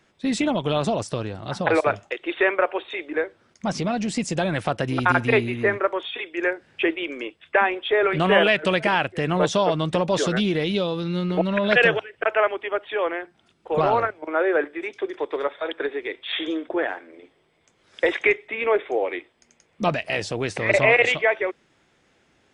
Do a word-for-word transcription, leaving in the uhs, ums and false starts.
Sì, sì, no, ma quella la so la storia. La so allora, la storia. E ti sembra possibile? Ma sì, ma la giustizia italiana è fatta di... Ma di, a te di... ti sembra possibile? Cioè dimmi, sta in cielo in Non terra, ho letto le carte, non lo so, non te lo posso dire, io non, non ho letto... Qual è stata la motivazione? Corona Quale? non aveva il diritto di fotografare Trezeguet, cinque anni. E Schettino è fuori. Vabbè, adesso questo... So, Erika so... che